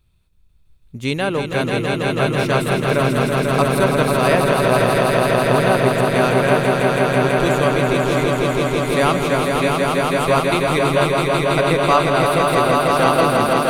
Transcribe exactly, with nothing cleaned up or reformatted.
ਜਿਨ੍ਹਾਂ ਲੋਕਾਂ ਨੂੰ ਅਨੁਸ਼ਾਸਨ ਕ੍ਰਮ ਅਕਸਰ ਦਰਸਾਇਆ ਜਾਂਦਾ ਹੈ, ਉਨ੍ਹਾਂ ਵਿੱਚ ਪ੍ਰਯਾਗਰਾਜ ਮੁਥੁਸਵਾਮੀ ਤੀਰਥ, ਸ਼ਿਆਮ ਸ਼ਾਮ ਸਵਾਤੀ ਥਿਰੂਨਲ ਅਤੇ ਪਾਪਨਾਸਮ ਸ਼ਾਮਲ ਹਨ।